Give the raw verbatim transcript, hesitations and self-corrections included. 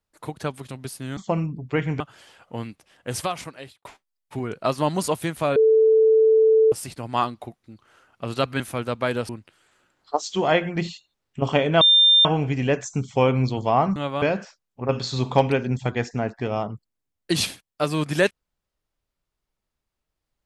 geguckt habe, wo ich noch ein bisschen jünger von Breaking Bad. Und es war schon echt cool. Also man muss auf jeden Fall das sich nochmal angucken. Also da bin ich auf jeden Fall dabei, dass du Hast du eigentlich noch Erinnerungen, wie die letzten Folgen so waren, jünger war. Bad? Oder bist du so komplett in Vergessenheit geraten? Ich, also die letzten